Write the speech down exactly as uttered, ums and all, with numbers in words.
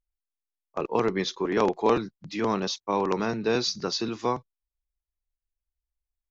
Għall-qorba jinskurjaw ukoll Dionis Paulo Mendes da Silva.